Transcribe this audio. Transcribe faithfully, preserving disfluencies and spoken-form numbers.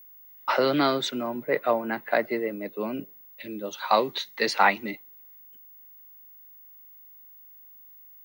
Ha donado su nombre a una calle de Meudon en los Hauts-de-Seine.